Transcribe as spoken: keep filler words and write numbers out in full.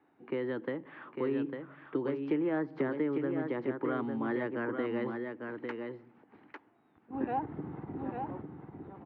किया जाता है वही जाता है। तो गाइस चलिए आज जाते हैं उधर में जाके पूरा मजा करते हैं गाइस, मजा करते हैं गाइस।